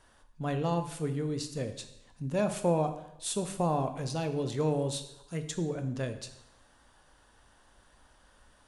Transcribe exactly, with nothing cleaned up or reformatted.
My love for you is dead, and therefore, so far as I was yours, I too am dead.